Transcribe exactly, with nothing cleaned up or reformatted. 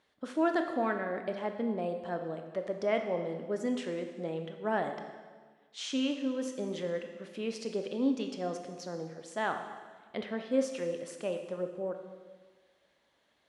Before the coroner, it had been made public that the dead woman was in truth named Rudd. She who was injured refused to give any details concerning herself, and her history escaped the reporter.